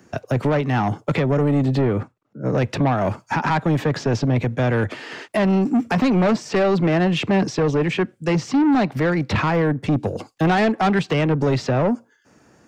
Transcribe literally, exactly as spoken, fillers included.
like right now. Okay, what do we need to do? Like tomorrow, how, how can we fix this and make it better? And I think most sales management, sales leadership, they seem like very tired people. And I understandably so.